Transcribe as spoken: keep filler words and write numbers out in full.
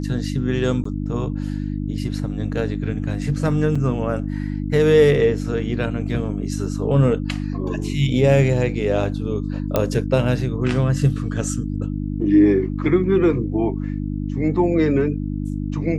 이천십일 년부터 이십삼 년까지 그러니까 한 십삼 년 동안 해외에서 일하는 경험이 있어서 오늘 같이 이야기하기에 아주 어, 적당하시고 훌륭하신 분 같습니다. 예, 그러면은 뭐 중동에는 중